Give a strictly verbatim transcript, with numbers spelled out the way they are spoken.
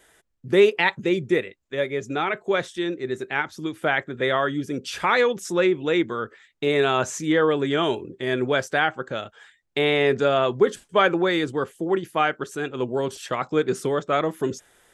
They act, they did it. Like, it's not a question. It is an absolute fact that they are using child slave labor in uh, Sierra Leone and West Africa. And uh, which, by the way, is where forty-five percent of the world's chocolate is sourced out of, from